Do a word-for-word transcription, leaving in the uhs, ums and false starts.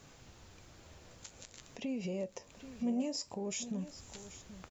привет мне скучно